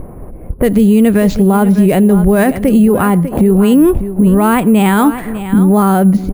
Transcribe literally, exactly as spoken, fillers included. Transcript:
that the universe loves you, and the work that you are doing right now loves